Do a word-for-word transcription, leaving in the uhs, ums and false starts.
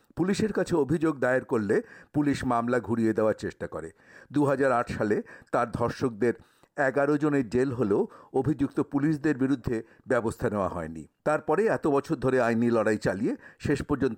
পুলিশের কাছে অভিযোগ দায়ের করলে পুলিশ মামলা ঘুরিয়ে দেওয়ার চেষ্টা করে। দু হাজার আট সালে তার ধর্ষকদের এগারো জনের জেল হলেও অভিযুক্ত পুলিশদের বিরুদ্ধে ব্যবস্থা নেওয়া হয়নি। তারপরে এত বছর ধরে আইনি লড়াই চালিয়ে শেষ পর্যন্ত